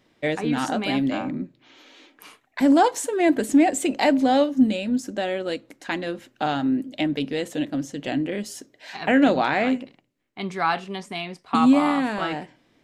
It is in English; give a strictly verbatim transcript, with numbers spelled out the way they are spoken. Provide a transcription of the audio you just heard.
There's I not a lame name. I love Samantha. Samantha, see, I love names that are like kind of um ambiguous when it comes to genders. I don't know why. Like androgynous names pop off. Like Yeah.